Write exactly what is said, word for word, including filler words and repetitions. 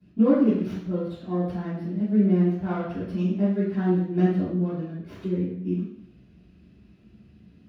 Nor can it be supposed at all times in every man's power to attain every kind of mental more than an exterior beauty.